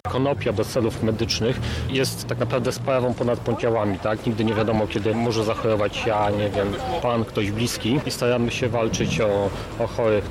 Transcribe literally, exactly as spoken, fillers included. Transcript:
Konopia do celów medycznych jest tak naprawdę sprawą ponad podziałami, tak? Nigdy nie wiadomo, kiedy może zachorować ja, nie wiem, pan, ktoś bliski i staramy się walczyć o, o chorych.